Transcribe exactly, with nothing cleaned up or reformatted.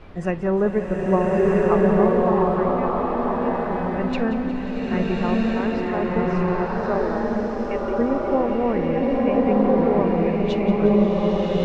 As I delivered the blow of the and turned, I beheld Archibald Solo and three or four warriors standing before me in the chamber.